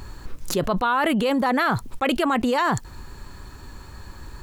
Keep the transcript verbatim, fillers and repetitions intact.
எப்ப பாரு கேம் தானா? படிக்க மாட்டியா?